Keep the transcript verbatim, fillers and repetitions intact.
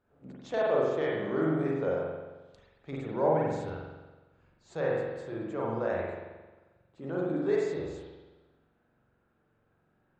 The chap I was sharing a room with, uh, Peter Robinson, said to John Legg, "Do you know who this is?"